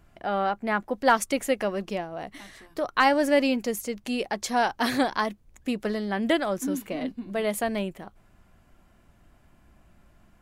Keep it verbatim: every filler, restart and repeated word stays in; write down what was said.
uh, अपने आप को प्लास्टिक से कवर किया हुआ है. अच्छा. तो आई वॉज वेरी इंटरेस्टेड कि अच्छा are people in London also scared, but ऐसा नहीं था.